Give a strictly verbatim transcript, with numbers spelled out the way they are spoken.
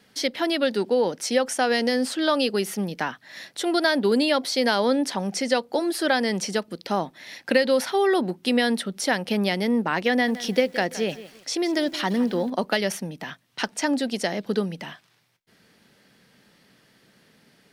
시 편입을 두고 지역사회는 술렁이고 있습니다. 충분한 논의 없이 나온 정치적 꼼수라는 지적부터 그래도 서울로 묶이면 좋지 않겠냐는 막연한 기대까지 시민들 반응도 엇갈렸습니다. 박창주 기자의 보도입니다.